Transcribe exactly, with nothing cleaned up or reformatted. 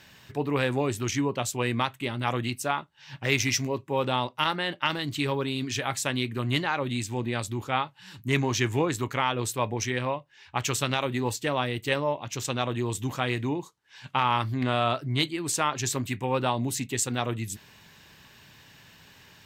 Po druhé, vojsť do života svojej matky a narodiť sa. A Ježiš mu odpovedal, amen, amen ti hovorím, že ak sa niekto nenarodí z vody a z ducha, nemôže vojsť do kráľovstva Božieho. A čo sa narodilo z tela je telo, a čo sa narodilo z ducha je duch. A hm, nediv sa, že som ti povedal, musíte sa narodiť z